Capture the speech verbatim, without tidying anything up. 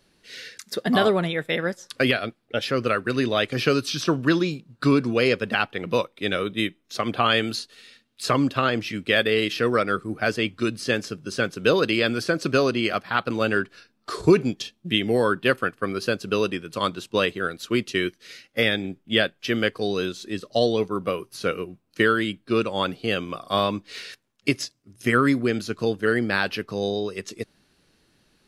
So another uh, one of your favorites. Uh, yeah, a show that I really like, a show that's just a really good way of adapting a book. You know, you, sometimes, sometimes you get a showrunner who has a good sense of the sensibility, and the sensibility of Hap and Leonard couldn't be more different from the sensibility that's on display here in Sweet Tooth. And yet Jim Mickle is, is all over both. So very good on him. Um, it's very whimsical, very magical. It's, it's